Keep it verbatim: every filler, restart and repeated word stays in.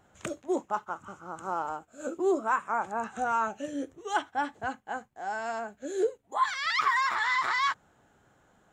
Ooh ha ha ha ha ha. Ooh ha ha ha ha. Ooh ha ha ha ha.